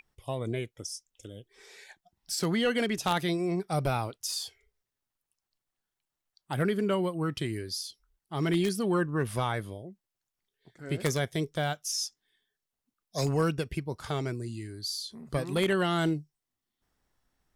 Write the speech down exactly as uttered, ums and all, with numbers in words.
pollinate this today. So we are going to be talking about, I don't even know what word to use. I'm going to use the word revival okay. because I think that's a word that people commonly use. Mm-hmm. But later on,